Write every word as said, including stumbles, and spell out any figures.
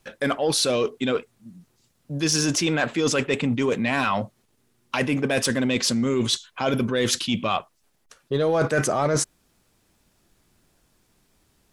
and also, you know, this is a team that feels like they can do it now. I think the Mets are going to make some moves. How do the Braves keep up? You know what? That's honest.